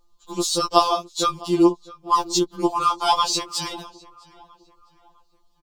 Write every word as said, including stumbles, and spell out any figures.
पुरुषसम्म चम्किलो वा चिप्लो हुन आवश्यक छैन।